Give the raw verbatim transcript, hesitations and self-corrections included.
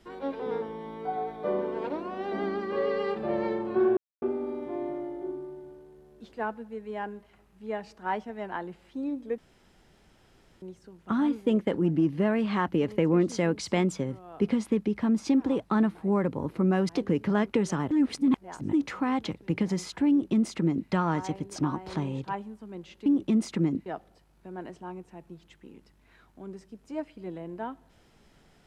Ich glaube, wir wären, wir Streicher wären alle viel glücklicher. I think that we'd be very happy if they weren't so expensive, because they've become simply unaffordable for most collector's items. It's really tragic, because a string instrument dies if it's not played. String instrument. Wenn man es lange Zeit nicht spielt. Und es gibt sehr viele Länder,